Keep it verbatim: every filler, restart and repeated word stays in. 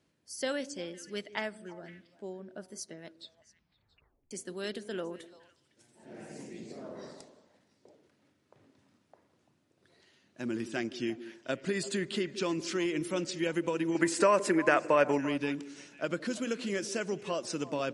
So it is with everyone born of the Spirit. It is the word of the Lord. Emily, thank you. Uh, please do keep John three in front of you, everybody. We'll be starting with that Bible reading. Uh, because we're looking at several parts of the Bible,